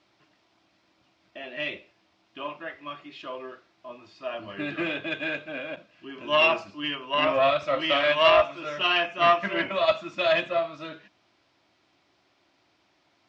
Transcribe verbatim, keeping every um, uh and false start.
And hey, don't drink monkey shoulder on the side while you're doing it. We've lost, we have lost, we lost our we science have lost officer. the science officer. we lost the science officer.